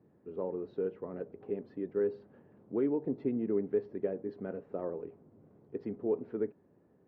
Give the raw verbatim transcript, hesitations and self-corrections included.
result of the search warrant at the Campsie address. We will continue to investigate this matter thoroughly. It's important for the